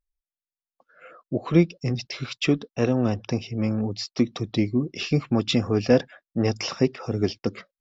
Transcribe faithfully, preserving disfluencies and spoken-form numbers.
Үхрийг энэтхэгчид ариун амьтан хэмээн үздэг төдийгүй ихэнх мужийн хуулиар нядлахыг хориглодог.